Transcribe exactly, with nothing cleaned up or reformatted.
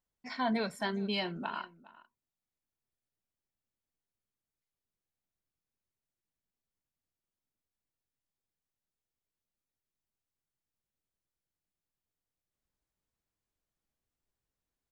看了得有三遍吧。